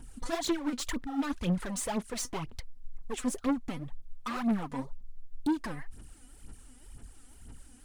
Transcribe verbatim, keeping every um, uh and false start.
pleasure which took nothing from self-respect, which was open, honorable, eager,